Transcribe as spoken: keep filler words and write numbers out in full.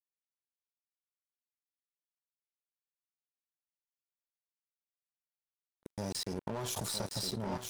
C'est, moi je trouve ça fascinant.